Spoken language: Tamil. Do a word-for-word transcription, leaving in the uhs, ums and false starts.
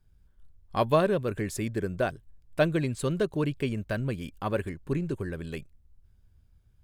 அவ்வாறு அவர்கள் செய்திருந்தால், தங்களின் சொந்த கோரிக்கையின் தன்மையை அவர்கள் புரிந்து கொள்ளவில்லை.